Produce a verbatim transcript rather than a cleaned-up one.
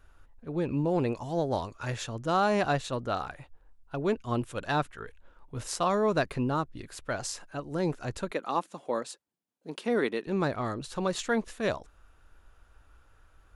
I went moaning all along, I shall die, I shall die. I went on foot after it, with sorrow that cannot be expressed. At length I took it off the horse, and carried it in my arms till my strength failed.